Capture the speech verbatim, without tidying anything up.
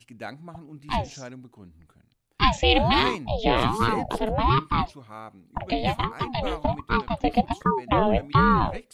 Gedanken machen und diese Entscheidung begründen können. Nein, selbst Begründung zu haben über die Vereinbarung mit der Betriebsverbände oder mit dem